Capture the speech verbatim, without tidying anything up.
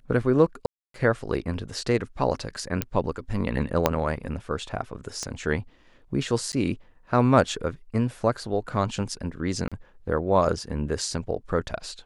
But if we look carefully into the state of politics and public opinion in Illinois in the first half of this century, we shall see how much of inflexible conscience and reason there was in this simple protest.